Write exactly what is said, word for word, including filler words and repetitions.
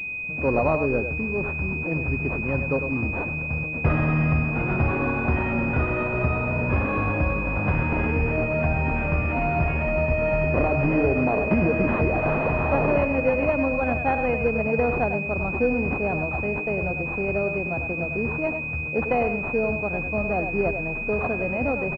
lavado de activos y enriquecimiento ilícito. Radio Martí Noticias. doce del mediodía, muy buenas tardes, bienvenidos a la información. Iniciamos este noticiero de Martí Noticias. Esta emisión corresponde al viernes doce de enero de